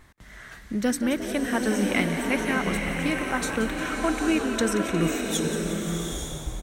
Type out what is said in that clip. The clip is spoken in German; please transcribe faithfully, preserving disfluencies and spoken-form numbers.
Das Mädchen hatte sich einen Fächer aus Papier gebastelt und wedelte sich Luft zu.